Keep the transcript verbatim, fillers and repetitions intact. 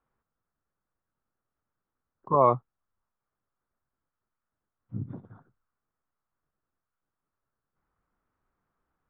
Qual?